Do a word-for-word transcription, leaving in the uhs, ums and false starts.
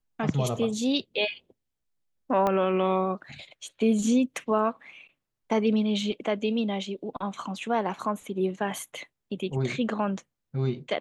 à ce Ok, je moment-là, t'ai pardon. dit, eh, oh là là, je t'ai dit, toi, t'as déménagé, t'as déménagé où en France? Tu vois, la France, elle est vaste et elle est Oui, très grande. oui.